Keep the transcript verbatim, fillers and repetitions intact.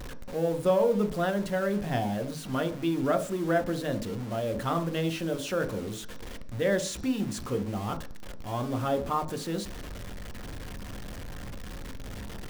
Although the planetary paths might be roughly represented by a combination of circles, their speeds could not, on the hypothesis